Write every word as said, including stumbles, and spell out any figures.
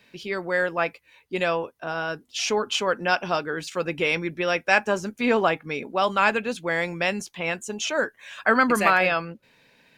Here wear like, you know, uh, short, short nut huggers for the game. You'd be like, that doesn't feel like me. Well, neither does wearing men's pants and shirt. I remember exactly. my, um,